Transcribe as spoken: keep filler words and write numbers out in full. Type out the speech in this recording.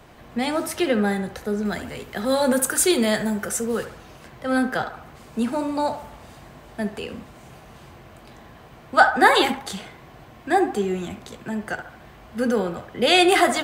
名をつける前の佇まいがいい。ああ懐かしいね。なんかすごい。でもなんか日本のなんていうわ、なんやっけ、なんていうんやっけ、なんか武道の礼に始